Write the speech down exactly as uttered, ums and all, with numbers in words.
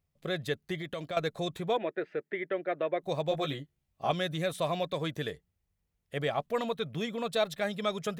ରେ ଯେତିକି ଟଙ୍କା ଦେଖଉଥିବ ମତେ ସେତିକି ଟଙ୍କା ଦବାକୁ ହବ ବୋଲି ଆମେ ଦିହେଁ ସହମତ ହୋଇଥିଲେ, ଏବେ ଆପଣ ମତେ ଦୁଇ ଗୁଣ ଚାର୍ଜ କାହିଁକି ମାଗୁଚନ୍ତି?